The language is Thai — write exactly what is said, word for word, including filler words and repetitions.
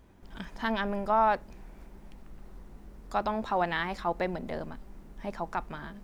ถ้างั้นมันก็ก็ต้องภาวนาให้เขาเป็นเหมือนเดิมอะให้เขากลับมา